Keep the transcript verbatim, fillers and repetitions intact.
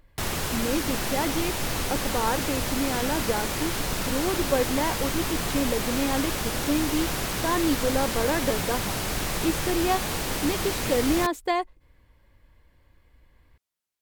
में दिक्खेआ जे अखबार बेचने आह्‌ला जागत रोज बडलै ओह्दे पिच्छें लग्गने आह्‌ले कुत्तें दी क्हानी कोला बड़ा डरदा हा, इस करियै में किश करने आस्तै